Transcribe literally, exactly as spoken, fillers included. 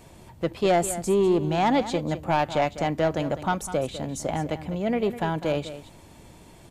The P S D managing the project and building the pump stations, and the Community Foundation